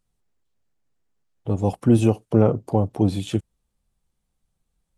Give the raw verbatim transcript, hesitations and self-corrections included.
d'avoir plusieurs pla- points positifs.